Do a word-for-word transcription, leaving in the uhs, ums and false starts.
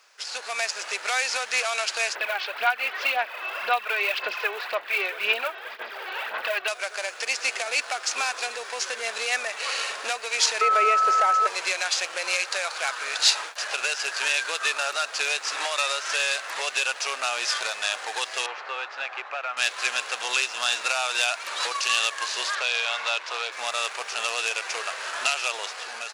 Suhomesnati proizvodi, ono što jeste naša tradicija, dobro je što se uz to pije vino, to je dobra karakteristika, ali ipak smatram da u posljednje vrijeme mnogo više riba jeste sastavni dio našeg menija i to je ohrabrujuće. četrdeset godina, znači već mora da se vodi računa o ishrane, pogotovo što već neki parametri metabolizma i zdravlja počinju da posustaju i onda čovjek mora da počne da vodi računa. Nažalost,